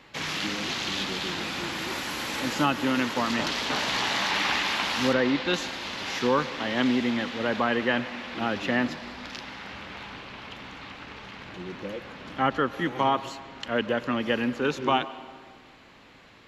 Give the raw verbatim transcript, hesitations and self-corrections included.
It's not doing it for me. Would I eat this? Sure, I am eating it. Would I buy it again? Not a chance. After a few pops, I would definitely get into this, but